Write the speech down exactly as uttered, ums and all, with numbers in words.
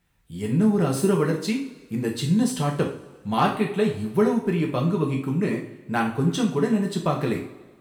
என்ன ஒரு அசுர வளர்ச்சி! இந்த சின்ன ஸ்டார்ட் அப் மார்கெட்ல இவ்வளவு பெரிய பங்கு வகிக்கும்னு நான் கொஞ்சம் கூட நினைச்சு பாக்கலே.